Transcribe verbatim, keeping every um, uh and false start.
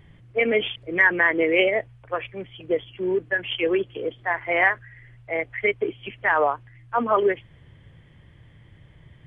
ئێمەش نامانەوێ ڕەشنووسی دەستور بەم شێوەی کە ئێستا هەیە بخرێتە ئیسیفتاوە ئەم هەڵوێست